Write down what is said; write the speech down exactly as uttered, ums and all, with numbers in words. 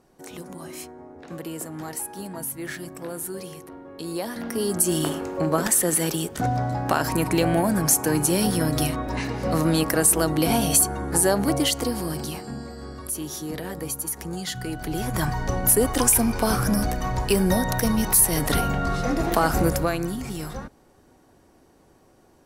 Любовь бризом морским освежит лазурит, яркой идеей вас озарит. Пахнет лимоном студия йоги. Вмиг расслабляясь, забудешь тревоги. Тихие радости с книжкой и пледом цитрусом пахнут и нотками цедры. Пахнут ванилью